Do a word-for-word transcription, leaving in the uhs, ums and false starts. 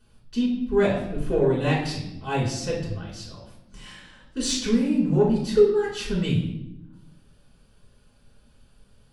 Deep breath before relaxing, I said to myself, the strain will be too much for me.